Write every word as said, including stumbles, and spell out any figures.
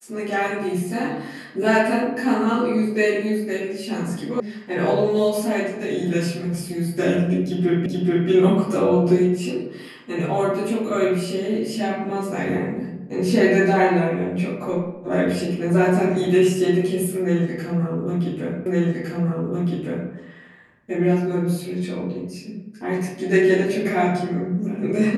Geldiyse zaten kanal yüzde elli yüzde elli şans gibi. Yani olumlu olsaydı da iyileşmesi yüzde elli gibi gibi bir nokta olduğu için yani orada çok öyle bir şey şey yapmazlar yani. Yani şeyde derler yani çok kolay bir şekilde zaten iyileşeceğiydi kesin değildi kanalına gibi. Değildi kanalına gibi. Ve biraz böyle bir süreç olduğu için. Artık gide gele çok hakimim ben de.